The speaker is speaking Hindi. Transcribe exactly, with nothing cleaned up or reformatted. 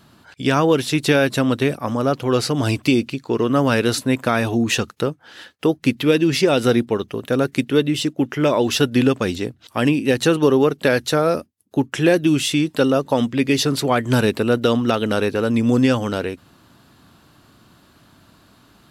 या वर्षीच्या याच्यामध्ये आम्हाला थोडंसं माहिती आहे की कोरोना व्हायरसने काय होऊ शकतं, तो कितव्या दिवशी आजारी पडतो, त्याला कितव्या दिवशी कुठलं औषध दिलं पाहिजे आणि याच्याचबरोबर त्याच्या कुठल्या दिवशी त्याला कॉम्प्लिकेशन्स वाढणार आहे, त्याला दम लागणार आहे, त्याला निमोनिया होणार आहे.